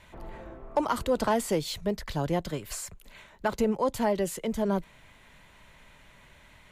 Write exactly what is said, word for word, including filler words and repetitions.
Um acht Uhr dreißig mit Claudia Drews. Nach dem Urteil des Internationalen